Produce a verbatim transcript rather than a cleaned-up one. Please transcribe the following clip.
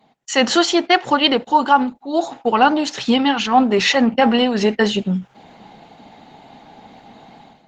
Cette société produit des programmes courts pour l'industrie émergente des chaînes câblées aux États-Unis.